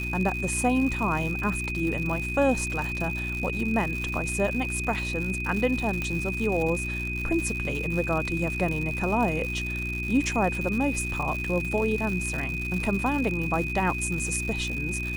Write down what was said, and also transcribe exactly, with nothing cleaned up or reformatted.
and at the same time asked you in my first letter what you meant by certain expressions and intentions of yours, principally in regard to Yevgeny Nikolaevich, you tried for the most part to avoid answering, and confounding me by doubts and suspicions,